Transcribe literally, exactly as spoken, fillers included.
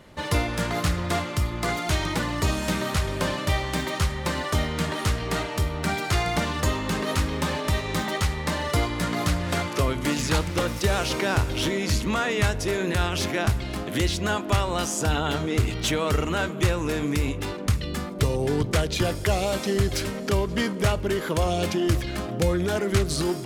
Кто везет, то тяжко, жизнь моя тельняшка, вечно полосами черно-белыми. То удача катит, то беда прихватит, больно рвет зубы.